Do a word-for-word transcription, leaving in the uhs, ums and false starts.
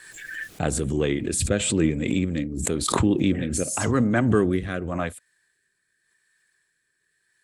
as of late, especially in the evenings, those cool evenings yes. that I remember we had when I